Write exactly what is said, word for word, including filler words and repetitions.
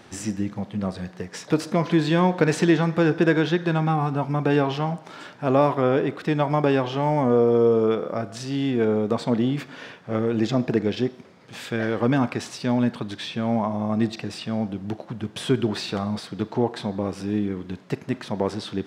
des idées contenues dans un texte. Petite conclusion, connaissez les gens pédagogiques de Normand, Normand Baillargeon? Alors, euh, écoutez, Normand Baillargeon euh, a dit euh, dans son livre, euh, les gens pédagogiques fait, remet en question l'introduction en éducation de beaucoup de pseudo-sciences ou de cours qui sont basés, ou de techniques qui sont basées sur les